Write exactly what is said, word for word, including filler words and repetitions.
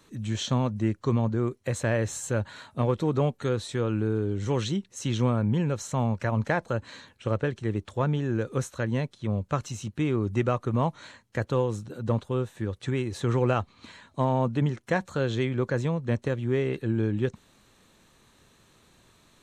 du chant des commandos S A S. Un retour donc sur le jour J, six juin mille neuf cent quarante-quatre. Je rappelle qu'il y avait trois mille Australiens qui ont participé au débarquement. quatorze d'entre eux furent tués ce jour-là. En deux mille quatre, j'ai eu l'occasion d'interviewer le lieutenant